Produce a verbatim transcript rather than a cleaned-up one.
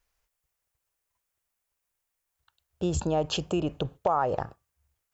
песня а четыре тупая